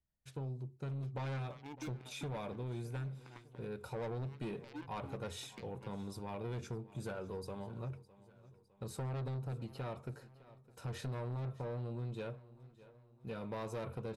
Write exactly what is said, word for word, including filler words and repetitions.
İşte olduklarımız bayağı çok kişi vardı. O yüzden e, kalabalık bir arkadaş ortamımız vardı ve çok güzeldi o zamanlar. Ya sonradan tabii ki artık taşınanlar falan olunca ya bazı arkadaş